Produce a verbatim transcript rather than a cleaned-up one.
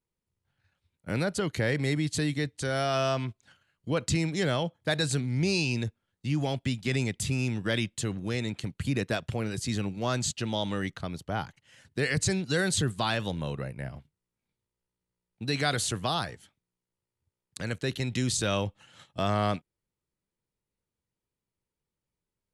And that's okay. Maybe say you get um, what team, you know, that doesn't mean you won't be getting a team ready to win and compete at that point of the season once Jamal Murray comes back. They're, it's in, they're in survival mode right now. They got to survive. And if they can do so, um,